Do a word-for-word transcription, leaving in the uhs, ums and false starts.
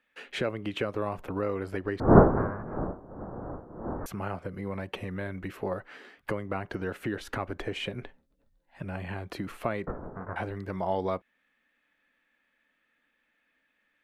shoving each other off the road as they raced. Smiled at me when I came in before going back to their fierce competition, and I had to fight, gathering them all up.